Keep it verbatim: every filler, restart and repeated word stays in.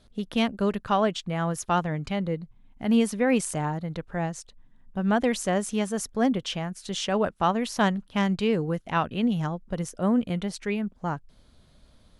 He can't go to college now as father intended, and he is very sad and depressed. But mother says he has a splendid chance to show what father's son can do without any help but his own industry and pluck.